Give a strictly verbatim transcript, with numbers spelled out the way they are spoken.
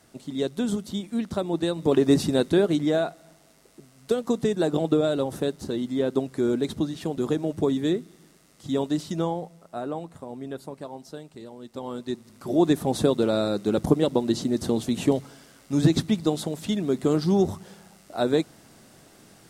Donc, il y a deux outils ultra modernes pour les dessinateurs. Il y a d'un côté de la grande halle, en fait, il y a donc euh, l'exposition de Raymond Poivet, qui en dessinant à l'encre en mille neuf cent quarante-cinq et en étant un des gros défenseurs de la, de la première bande dessinée de science-fiction, nous explique dans son film qu'un jour, avec